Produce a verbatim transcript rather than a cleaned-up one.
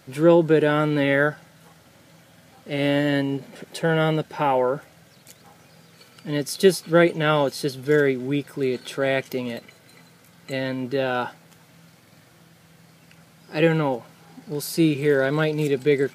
drill bit on there and turn on the power. And it's just, right now, it's just very weakly attracting it. And uh, I don't know. We'll see here. I might need a bigger